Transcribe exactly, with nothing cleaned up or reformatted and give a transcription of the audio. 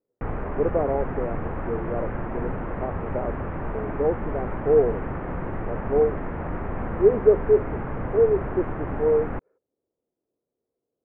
What about also atmosphere? We got to get into talking about when we go to that hole. That hole is a system, fully system for